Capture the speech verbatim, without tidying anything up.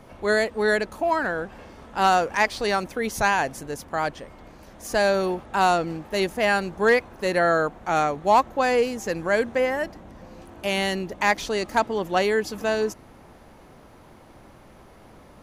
We're at, we're at a corner, uh, actually on three sides of this project. So um, they found brick that are uh, walkways and roadbed, and actually a couple of layers of those.